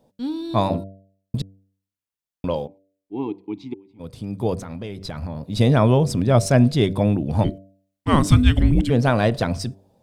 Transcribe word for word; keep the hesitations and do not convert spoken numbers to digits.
哦，楼，我有我记得我有听过长辈讲哦，以前想说什么叫三界公炉哈，啊，三界公炉基本上来讲是